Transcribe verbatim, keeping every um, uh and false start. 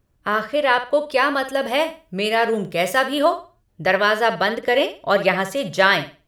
आखिर आपको क्या मतलब है, मेरा रूम कैसा भी हो? दरवाज़ा बंद करें और यहाँ से जाएँ।